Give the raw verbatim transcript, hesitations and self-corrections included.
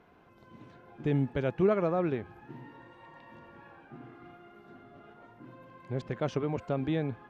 Temperatura agradable. En este caso vemos también